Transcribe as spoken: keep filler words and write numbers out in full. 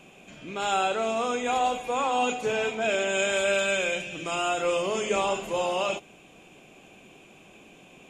مرو یا فاطمه، مرو یا فاطمه.